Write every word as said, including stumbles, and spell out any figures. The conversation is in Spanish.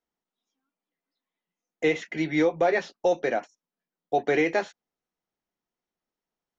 Escribió varias óperas, operetas